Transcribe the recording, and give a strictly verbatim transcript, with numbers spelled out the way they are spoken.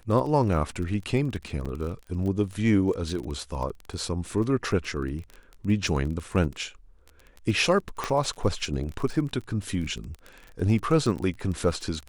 Not long after he came to Canada, and with a view, as it was thought, to some further treachery, rejoined the French. A sharp cross-questioning put him to confusion, and he presently confessed his